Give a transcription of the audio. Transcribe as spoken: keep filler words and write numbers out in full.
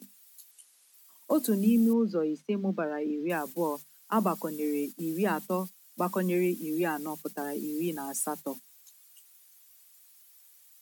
Otu n'ime ụzọ ise mụbara iri abụọ agbakọnyere iri atọ gbakọnyere iri anọ pụtara iri na asatọ.